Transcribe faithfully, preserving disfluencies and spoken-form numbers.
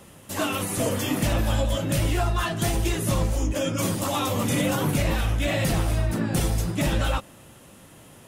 La solidaire, on est yo Madrid qui s'en fout de nous trois, on est en guerre, guerre, guerre dans la